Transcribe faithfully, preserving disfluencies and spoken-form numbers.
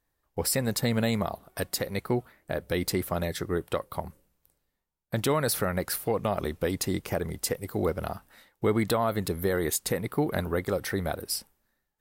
or send the team an email at technical at b t financial group dot com. And join us for our next fortnightly B T Academy technical webinar, where we dive into various technical and regulatory matters.